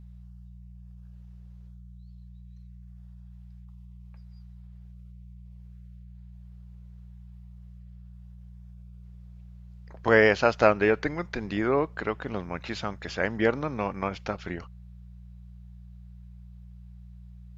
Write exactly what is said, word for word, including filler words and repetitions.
Pues hasta donde yo tengo entendido, creo que en los Mochis, aunque sea invierno, no, no está frío.